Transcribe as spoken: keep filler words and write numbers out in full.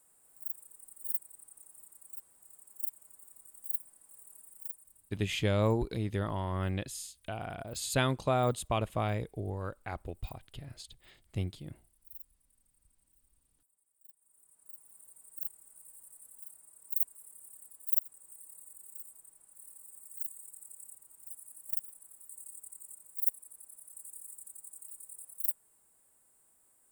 the show either on uh, SoundCloud, Spotify, or Apple Podcast. Thank you.